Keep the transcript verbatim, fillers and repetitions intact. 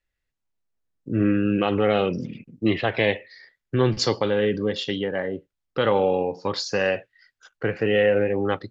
Mm, allora, mi sa che non so quale dei due sceglierei, però forse preferirei avere una